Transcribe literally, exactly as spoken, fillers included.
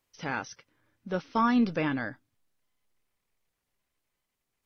task, the Find banner.